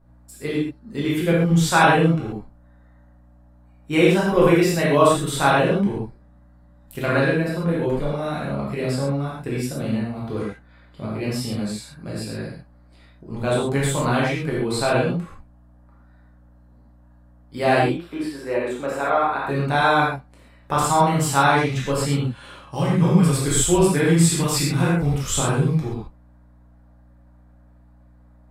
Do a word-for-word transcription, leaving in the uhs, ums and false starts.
ele, ele fica com um sarampo. E aí eles aproveitam esse negócio do sarampo, que na verdade a criança não pegou, porque é uma, é uma criança, uma atriz também, né? Um ator, que é uma criancinha, mas, mas é, no caso o personagem pegou o sarampo. E aí o que eles fizeram? Eles começaram a, a tentar passar uma mensagem, tipo assim, ai não, mas as pessoas devem se vacinar contra o sarampo.